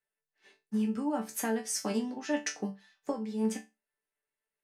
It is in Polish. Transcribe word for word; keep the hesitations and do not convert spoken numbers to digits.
Nie była wcale w swoim łóżeczku, w objęciach